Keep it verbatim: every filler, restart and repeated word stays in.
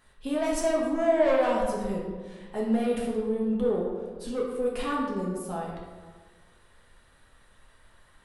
He let a roar out of him and made for the room door to look for a candle inside.